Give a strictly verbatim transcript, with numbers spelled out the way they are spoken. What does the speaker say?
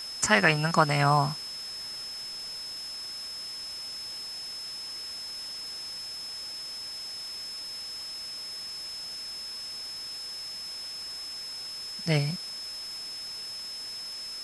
차이가 있는 거네요. 네.